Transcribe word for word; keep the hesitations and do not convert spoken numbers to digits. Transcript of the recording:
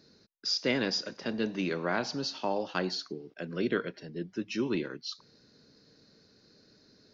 Stannis attended the Erasmus Hall High School and later attended the Juilliard School.